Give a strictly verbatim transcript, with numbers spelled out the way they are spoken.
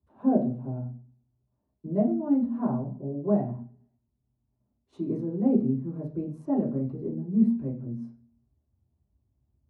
heard of her. Never mind how or where. She is a lady who has been celebrated in the newspapers.